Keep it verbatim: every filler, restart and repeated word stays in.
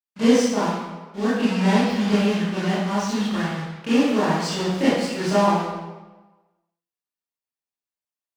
This thought, working night and day to prevent Austin's brain, gave rise to a fixed resolve.